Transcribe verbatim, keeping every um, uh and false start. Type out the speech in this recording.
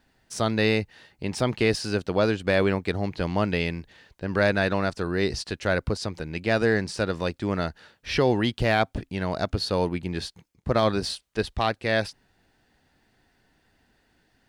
Sunday. In some cases, if the weather's bad, we don't get home till Monday, and then Brad and I don't have to race to try to put something together. Instead of like doing a show recap, you know, episode, we can just put out this this podcast.